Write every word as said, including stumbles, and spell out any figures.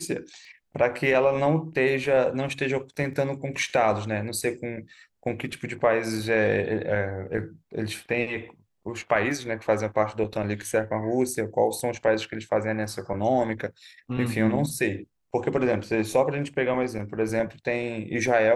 para que ela não esteja, não esteja tentando conquistá-los, né? Não sei com, com que tipo de países é, é, é, eles têm os países, né, que fazem parte da OTAN ali, que cercam a Rússia, quais são os países que eles fazem aliança econômica, enfim, eu não Uhum. sei. Porque, por exemplo, se- só para a gente pegar um exemplo, por exemplo, tem Israel